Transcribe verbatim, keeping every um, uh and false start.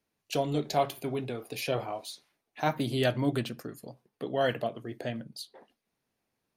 John looked out of the window of the show house, happy he had mortgage approval, but worried about the repayments.